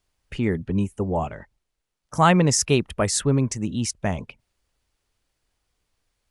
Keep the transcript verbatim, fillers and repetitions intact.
peered beneath the water. Kleiman escaped by swimming to the east bank.